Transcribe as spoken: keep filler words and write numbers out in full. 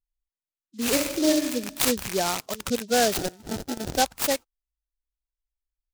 The influence of jizya on conversion has been a subject